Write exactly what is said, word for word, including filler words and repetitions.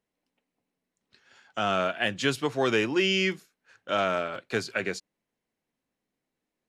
Uh, and just before they leave, because uh, I guess